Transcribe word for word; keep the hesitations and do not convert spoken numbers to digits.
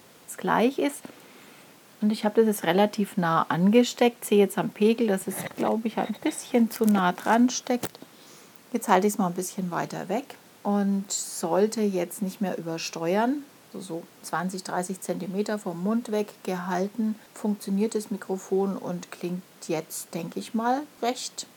gleich ist. Und ich habe das jetzt relativ nah angesteckt. Sehe jetzt am Pegel, dass es, glaube ich, ein bisschen zu nah dran steckt. Jetzt halte ich es mal ein bisschen weiter weg und sollte jetzt nicht mehr übersteuern. So zwanzig, dreißig Zentimeter vom Mund weg gehalten. Funktioniert das Mikrofon und klingt jetzt, denke ich mal, recht